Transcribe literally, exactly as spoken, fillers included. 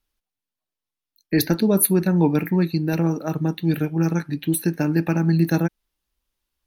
Estatu batzuetan gobernuek indar armatu irregularrak dituzte talde paramilitarrak baino.